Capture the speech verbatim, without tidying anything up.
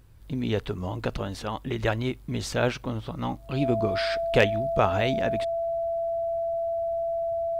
immédiatement, en quatre-vingt-cinq, les derniers messages concernant rive gauche. Caillou, pareil, avec